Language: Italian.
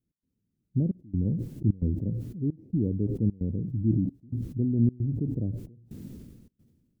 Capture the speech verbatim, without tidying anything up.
Martino, inoltre, riuscì ad ottenere i diritti delle musiche tratte